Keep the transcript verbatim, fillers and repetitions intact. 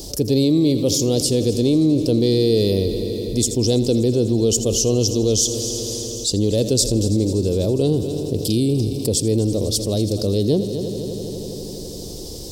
que tenim i personatge que tenim, també disposem també de dues persones, dues senyoretes que ens han vingut a veure aquí, que es venen de l'esplai de Calella.